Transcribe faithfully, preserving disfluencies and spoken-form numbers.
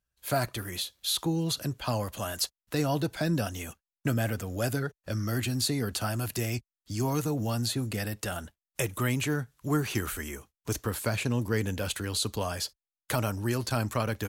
Factories, schools, and power plants, they all depend on you. No matter the weather, emergency, or time of day, you're the ones who get it done. At Grainger, we're here for you with professional-grade industrial supplies. Count on real-time product